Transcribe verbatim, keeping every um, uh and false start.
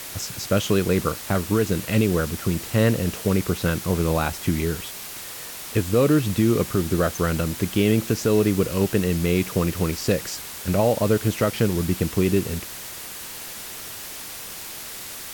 especially labor, have risen anywhere between ten and twenty percent over the last two years. If voters do approve the referendum, the gaming facility would open in May twenty twenty-six, and all other construction would be completed in